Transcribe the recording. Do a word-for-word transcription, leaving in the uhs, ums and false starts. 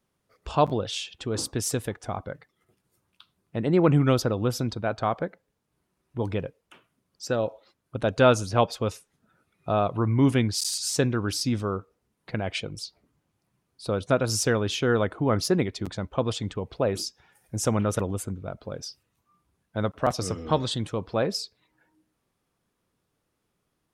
publish to a specific topic. And anyone who knows how to listen to that topic will get it. So what that does is it helps with uh, removing sender-receiver connections. So it's not necessarily sure like who I'm sending it to because I'm publishing to a place and someone knows how to listen to that place. And the process mm. of publishing to a place